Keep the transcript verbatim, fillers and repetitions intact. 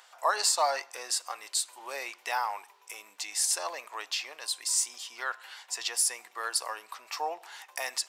R S I is on its way down in the selling region, as we see here, suggesting bears are in control, and